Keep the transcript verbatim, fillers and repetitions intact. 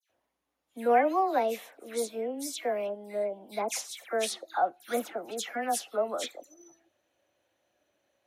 Normal life resumes during the next verse of the Return of Slow Motion.